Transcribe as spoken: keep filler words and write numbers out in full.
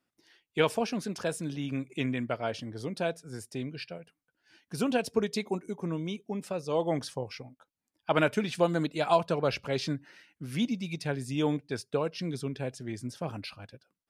Ihre Forschungsinteressen liegen in den Bereichen Gesundheitssystemgestaltung, Gesundheitspolitik und Ökonomie und Versorgungsforschung. Aber natürlich wollen wir mit ihr auch darüber sprechen, wie die Digitalisierung des deutschen Gesundheitswesens voranschreitet.